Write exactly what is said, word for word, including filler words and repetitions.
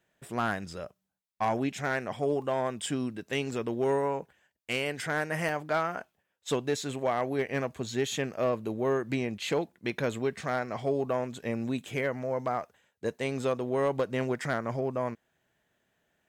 lines up? Are we trying to hold on to the things of the world and trying to have God? So this is why we're in a position of the word being choked, because we're trying to hold on to, and we care more about the things of the world, but then we're trying to hold on